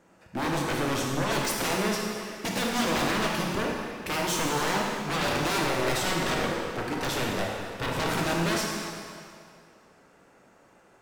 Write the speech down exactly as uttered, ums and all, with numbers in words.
Vemos personas muy extrañas y también un gran equipo que han sonado gobernado en la sombra, poquita sombra, por Jorge Landas.